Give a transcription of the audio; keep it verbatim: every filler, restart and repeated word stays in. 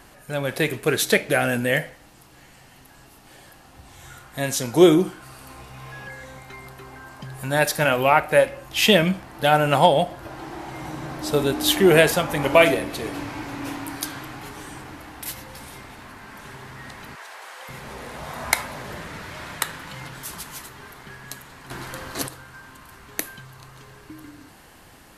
And I'm going to take and put a stick down in there and some glue, and that's going to lock that shim down in the hole so that the screw has something to bite into.